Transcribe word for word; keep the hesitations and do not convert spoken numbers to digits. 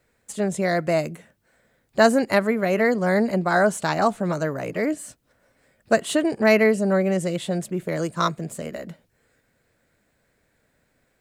Questions here are big. Doesn't every writer learn and borrow style from other writers? But shouldn't writers and organizations be fairly compensated?